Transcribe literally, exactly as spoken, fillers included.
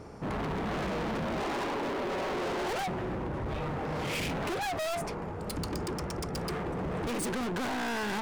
Come on, Beast! It's a good girl!